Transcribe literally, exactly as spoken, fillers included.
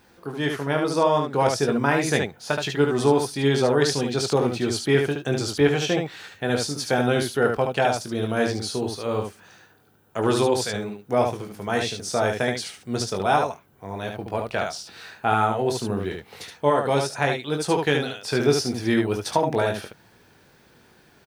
Review from Amazon. Guy said amazing, such a good resource to use. I recently just got into your spear into spearfishing and have since found Noob Spearo podcast to be an amazing source of a resource and wealth of information. So thanks, Mister Lala on Apple Podcasts. Uh, awesome review. All right, guys. Hey, let's hook into this interview with Tom Blandford.